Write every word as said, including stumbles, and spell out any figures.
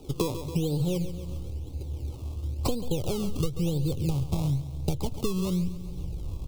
Được nhiều hơn. Con của ông được người viện bảo tàng và các tư nhân